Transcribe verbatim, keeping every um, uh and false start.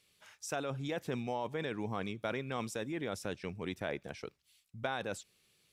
صلاحیت معاون روحانی برای نامزدی ریاست جمهوری تایید نشد. بعد از